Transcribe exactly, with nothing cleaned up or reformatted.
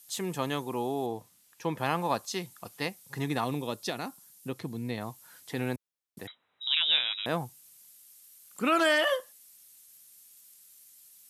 아침 저녁으로 좀 변한 것 같지? 어때? 근육이 나오는 것 같지 않아? 이렇게 묻네요. 제 눈엔 네. 그러네.